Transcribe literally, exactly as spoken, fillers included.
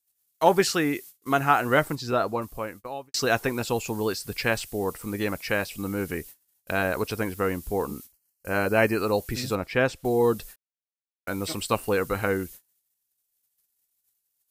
obviously Manhattan references that at one point, but obviously I think this also relates to the chessboard from the game of chess from the movie, uh, which I think is very important. Uh, the idea that they're all pieces mm-hmm. on a chessboard, and there's some stuff later about how